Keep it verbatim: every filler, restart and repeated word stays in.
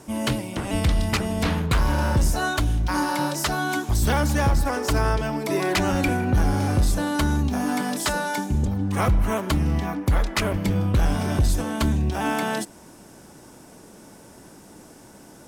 Swans and we did nothing. Crap from you, crap from you.